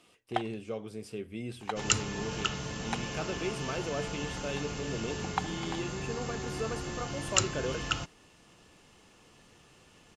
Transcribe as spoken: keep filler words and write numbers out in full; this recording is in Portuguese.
ter jogos em serviço, jogos em nuvem. E cada vez mais eu acho que a gente tá indo para um momento que a gente não vai precisar mais comprar console, cara. Eu